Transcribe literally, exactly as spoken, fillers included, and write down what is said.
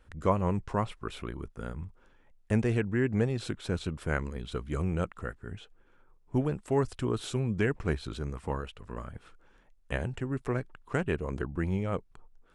gone on prosperously with them, and they had reared many successive families of young nutcrackers, who went forth to assume their places in the forest of life, and to reflect credit on their bringing up.